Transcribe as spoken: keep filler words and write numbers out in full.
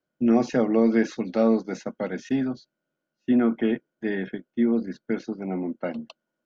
No se habló de soldados desaparecidos, sino que de efectivos dispersos en la montaña.